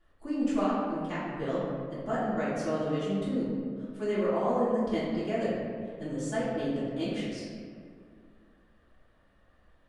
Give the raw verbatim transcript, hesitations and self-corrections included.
Queen Trot and Cap'n Bill and Button Bright saw the vision too, for they were all in the tent together, and the sight made them anxious.